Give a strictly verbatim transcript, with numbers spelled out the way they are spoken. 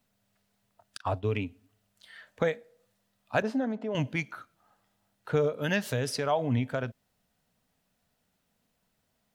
A dori. Păi, haideți să ne amintim un pic că în Efes erau unii care